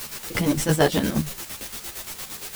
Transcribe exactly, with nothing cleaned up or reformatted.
Nech sa zaženú.